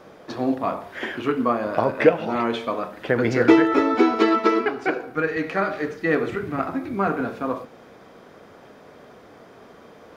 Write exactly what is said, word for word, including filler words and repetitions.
It's Hornpipe. It was written by a, oh, a, an Irish fella. Can we hear it? But it, it kind of, it, yeah, it was written by, I think it might have been a fella